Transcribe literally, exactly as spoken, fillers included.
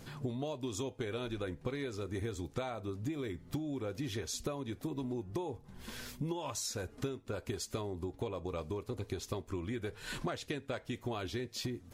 O modus operandi da empresa, de resultados, de leitura, de gestão, de tudo mudou. Nossa, é tanta questão do colaborador, tanta questão para o líder. Mas quem está aqui com a gente